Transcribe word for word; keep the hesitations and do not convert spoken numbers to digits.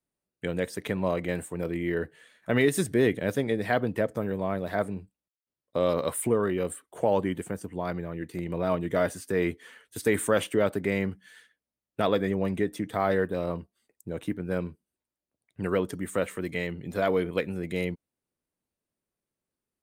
you know, next to Kinlaw again for another year. I mean, it's just big. I think it, having depth on your line, like having uh, a flurry of quality defensive linemen on your team, allowing your guys to stay to stay fresh throughout the game, not letting anyone get too tired. Um, you know, keeping them, you know, relatively fresh for the game. And so that way, late into the game,